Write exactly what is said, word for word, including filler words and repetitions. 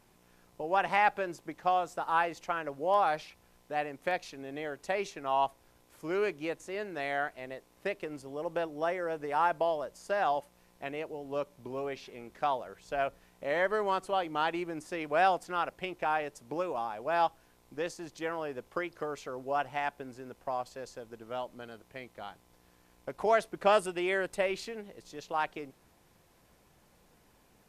Well, what happens because the eye is trying to wash that infection and irritation off, fluid gets in there and it thickens a little bit layer of the eyeball itself, and it will look bluish in color. So every once in a while you might even see, well, it's not a pink eye, it's a blue eye. Well, this is generally the precursor of what happens in the process of the development of the pink eye. Of course, because of the irritation, it's just like in